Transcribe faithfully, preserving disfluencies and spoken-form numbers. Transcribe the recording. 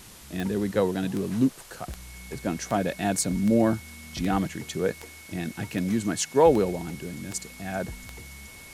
And there we go. We're going to do a loop cut. It's going to try to add some more geometry to it. And I can use my scroll wheel while I'm doing this to add